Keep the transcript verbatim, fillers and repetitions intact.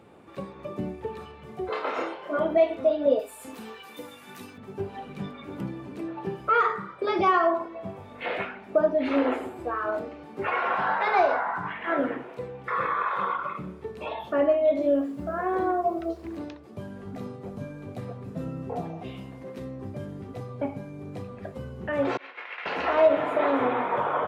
Vamos ver o que tem nesse. Ah, que legal! Quanto dinossauro. Peraí. Ah, não. Família dinossauro. Ai. Ai, sério.